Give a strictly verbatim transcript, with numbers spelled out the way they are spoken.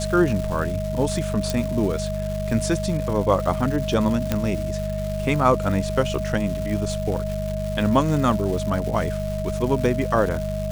excursion party, mostly from Saint Louis, consisting of about a hundred gentlemen and ladies, came out on a special train to view the sport, and among the number was my wife, with little baby Arda,